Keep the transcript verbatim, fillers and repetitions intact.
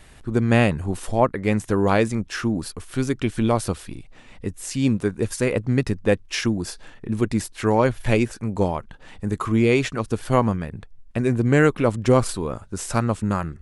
To the men who fought against the rising truths of physical philosophy, it seemed that if they admitted that truth, it would destroy faith in God, in the creation of the firmament, and in the miracle of Joshua, the son of Nun.